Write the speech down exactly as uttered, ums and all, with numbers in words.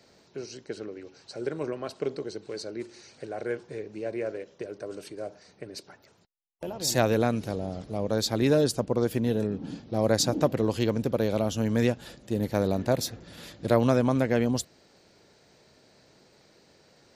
Eso sí que se lo digo. Saldremos lo más pronto que se puede salir en la red eh, viaria de, de alta velocidad en España. Se adelanta la, la hora de salida, está por definir el, la hora exacta, pero lógicamente para llegar a las nueve y media tiene que adelantarse. Era una demanda que habíamos